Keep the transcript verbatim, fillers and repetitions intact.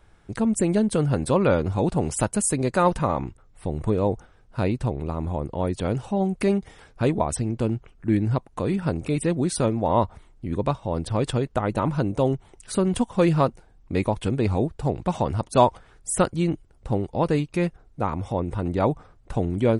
金正恩進行咗良好同實質性嘅交談。蓬佩奧喺同南韓外長康京喺華盛頓聯合舉行記者會上話，如果北韓採取大膽行動，迅速去核，美國準備好同北韓合作，實現同我哋嘅南韓朋友同樣